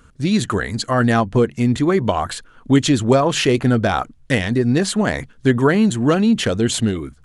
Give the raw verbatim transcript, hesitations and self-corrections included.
These grains are now put into a box which is well shaken about, and in this way, the grains run each other smooth.